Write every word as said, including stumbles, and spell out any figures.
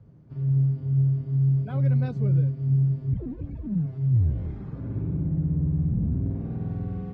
Now we're gonna mess with it.